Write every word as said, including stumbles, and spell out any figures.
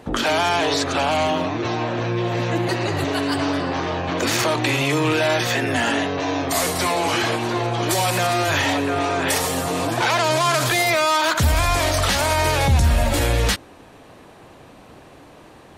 Clouds, clouds. The fuck are you laughing at? I don't wanna. I don't wanna be a cloud, cloud.